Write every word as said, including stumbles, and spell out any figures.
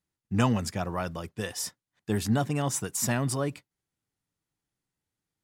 No one's got a ride like this. There's nothing else that sounds like